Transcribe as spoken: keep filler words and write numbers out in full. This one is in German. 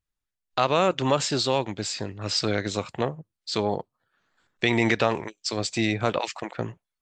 Aber du machst dir Sorgen ein bisschen, hast du ja gesagt, ne? So wegen den Gedanken, sowas, die halt aufkommen können.